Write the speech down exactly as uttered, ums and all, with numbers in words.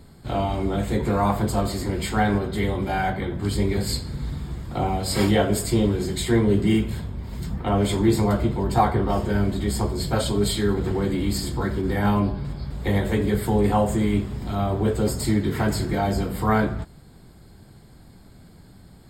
Um, I think their offense obviously is going to trend with Jalen back and Porzingis. Uh, so, yeah, this team is extremely deep. Uh, there's a reason why people were talking about them to do something special this year with the way the East is breaking down. And if they can get fully healthy uh, with those two defensive guys up front,